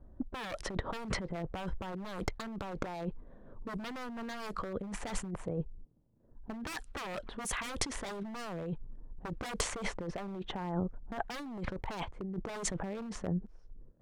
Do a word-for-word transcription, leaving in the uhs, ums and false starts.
Thoughts had haunted her both by night and by day, with monomaniacal incessancy, and that thought was how to save Mary, her dead sister's only child, her own little pet in the days of her innocence.